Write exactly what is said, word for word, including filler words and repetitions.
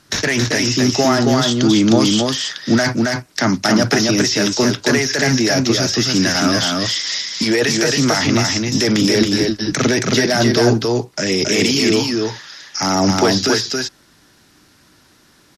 treinta y cinco años tuvimos una, una campaña presidencial con tres candidatos asesinados, y ver estas imágenes de Miguel llegando eh, herido a un puesto de